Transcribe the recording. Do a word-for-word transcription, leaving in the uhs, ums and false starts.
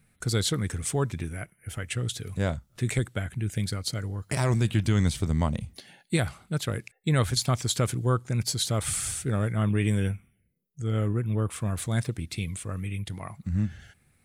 because I certainly could afford to do that if I chose to. Yeah. To kick back and do things outside of work. I don't think you're doing this for the money. Yeah, that's right. You know, if it's not the stuff at work, then it's the stuff, you know, right now I'm reading the the written work from our philanthropy team for our meeting tomorrow. Mm-hmm.